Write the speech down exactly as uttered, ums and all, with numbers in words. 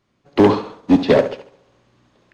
ator de teatro.